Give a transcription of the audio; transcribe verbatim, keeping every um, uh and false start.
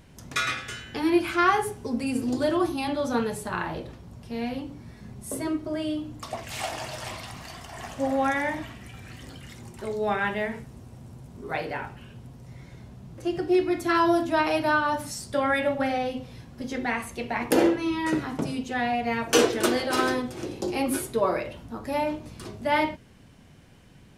And then it has these little handles on the side, okay? Simply pour the water right out. Take a paper towel, dry it off, store it away, put your basket back in there. After you dry it out, put your lid on and store it, okay? That